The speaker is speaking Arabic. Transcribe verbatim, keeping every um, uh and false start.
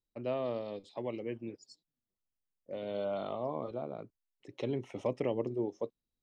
ده اصحاب ولا بيزنس؟ اه آه، لا لا، بتتكلم في فترة برضو فترة